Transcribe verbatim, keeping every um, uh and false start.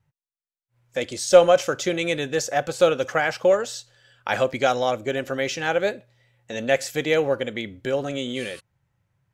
Thank you so much for tuning into this episode of the Crash Course. I hope you got a lot of good information out of it. In the next video, we're going to be building a unit.